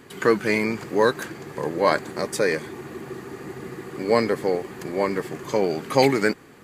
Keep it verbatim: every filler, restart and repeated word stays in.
propane work or what? I'll tell you. Wonderful, wonderful cold. Colder than